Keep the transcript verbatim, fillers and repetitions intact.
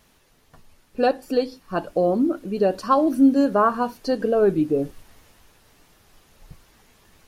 Plötzlich hat Om wieder tausende wahrhafte Gläubige.